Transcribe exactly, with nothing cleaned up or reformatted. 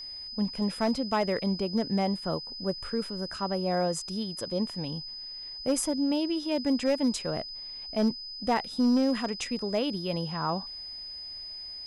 When confronted by their indignant menfolk with proof of the caballero's deeds of infamy, they said maybe he had been driven to it, and that he knew how to treat a lady anyhow.